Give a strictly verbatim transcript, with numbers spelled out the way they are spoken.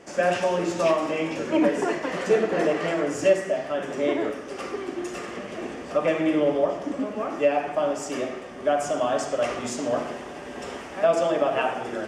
especially strong nature, because typically they can't resist that kind of behavior. Okay, we need a little more. A little more? Yeah, I can finally see it. We got some ice, but I can use some more. That was only about half a liter.